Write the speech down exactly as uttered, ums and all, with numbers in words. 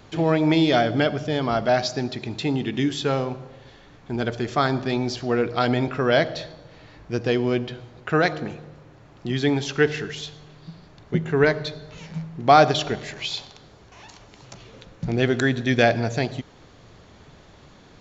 touring me. I have met with them. I've asked them to continue to do so, and that if they find things where I'm incorrect, that they would correct me using the Scriptures. We correct by the Scriptures. And they've agreed to do that, and I thank you.